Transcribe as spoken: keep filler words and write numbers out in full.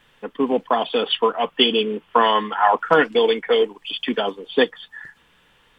an approval process for updating from our current building code, which is two thousand six,